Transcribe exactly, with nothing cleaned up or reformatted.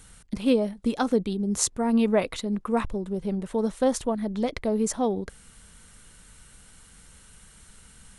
And here the other demon sprang erect and grappled with him before the first one had let go his hold.